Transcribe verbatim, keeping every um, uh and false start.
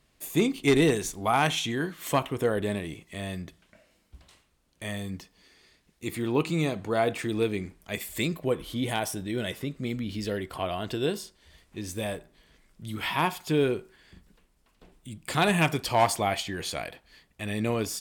think it is. Last year fucked with our identity. And and if you're looking at Brad Treliving, I think what he has to do, and I think maybe he's already caught on to this, is that you have to, you kind of have to toss last year aside. And I know it's